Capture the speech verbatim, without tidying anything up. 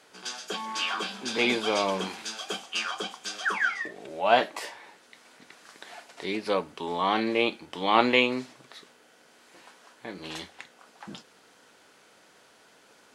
These um what? These are blonding blonding. What's that mean?